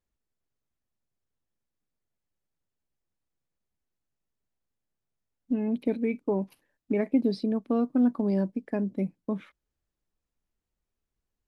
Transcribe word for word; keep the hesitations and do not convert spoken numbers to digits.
Mm, qué rico. Mira que yo sí no puedo con la comida picante. Uf.